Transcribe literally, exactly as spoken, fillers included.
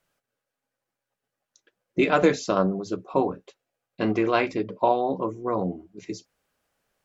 The other son was a poet, and delighted all of Rome with his